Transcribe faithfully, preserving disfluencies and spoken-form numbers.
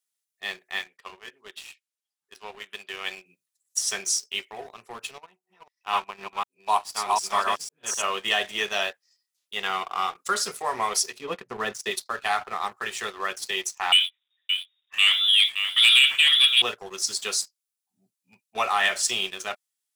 and and COVID, which is what we've been doing since April, unfortunately, um, when lockdown started. So the idea that, you know, um, first and foremost, if you look at the red states per capita, I'm pretty sure the red states have political. This is just what I have seen, is that